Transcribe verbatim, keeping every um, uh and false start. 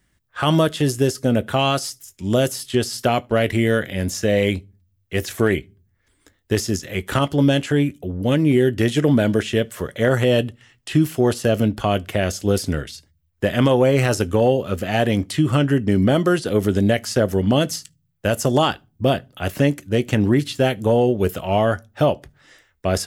How much is this going to cost? Let's just stop right here and say it's free. This is a complimentary one-year digital membership for Airhead two forty-seven podcast listeners. The M O A has a goal of adding two hundred new members over the next several months. That's a lot, but I think they can reach that goal with our help by